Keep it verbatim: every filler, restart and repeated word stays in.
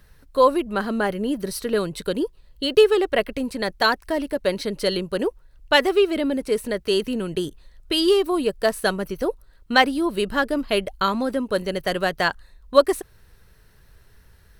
Covid మహమ్మారిని దృష్టిలో ఉంచుకుని, ఇటీవల ప్రకటించిన తాత్కాలిక పెన్షన్ చెల్లింపును, పదవీ విరమణ చేసిన తేదీ నుండి పీఏఓ యొక్క సమ్మతితో మరియు విభాగం హెడ్ ఆమోదం పొందిన తరువాత ఒక సంవత్సరం.